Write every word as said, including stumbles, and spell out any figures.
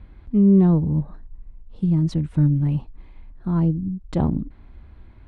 "No," he answered firmly. "I don't."